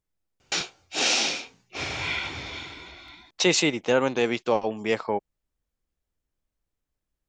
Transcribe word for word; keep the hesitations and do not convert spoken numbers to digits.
Sí, sí, literalmente he visto a un viejo.